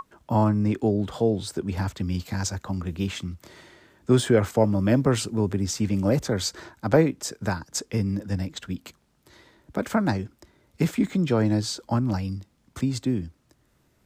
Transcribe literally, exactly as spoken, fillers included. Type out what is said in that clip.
on the old halls that we have to make as a congregation. Those who are formal members will be receiving letters about that in the next week. But for now, if you can join us online, please do.